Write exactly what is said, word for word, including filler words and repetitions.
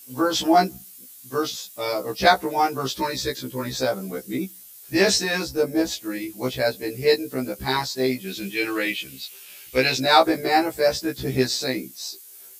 verse one, verse uh, or chapter one, verse twenty-six and twenty-seven with me. This is the mystery which has been hidden from the past ages and generations, but has now been manifested to his saints.